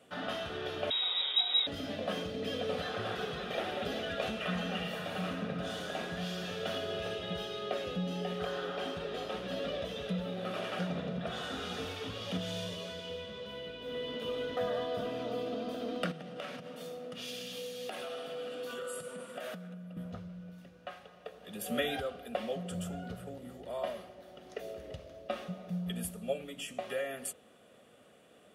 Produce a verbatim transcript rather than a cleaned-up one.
It is made up in the multitude of who you are. It is the moment you dance.